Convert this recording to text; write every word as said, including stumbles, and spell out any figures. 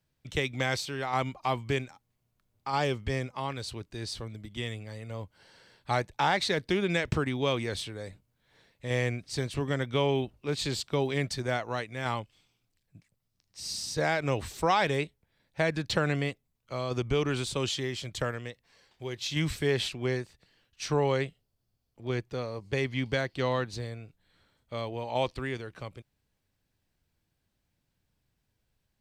Cake Master, I'm I've been I have been honest with this from the beginning. I you know I I actually I threw the net pretty well yesterday. And since we're gonna go, let's just go into that right now. Sat no Friday had the tournament, uh, the Builders Association tournament, which you fished with Troy, with uh, Bayview Backyards, and uh, well, all three of their companies.